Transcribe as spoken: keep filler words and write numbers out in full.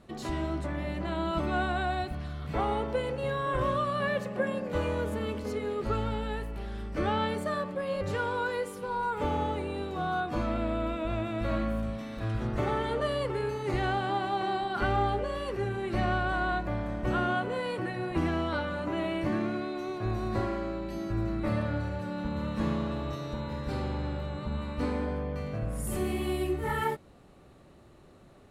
Children of earth, open your heart, bring music to birth. Rise up, rejoice, for all you are worth. Alleluia, alleluia, alleluia, alleluia. Sing that.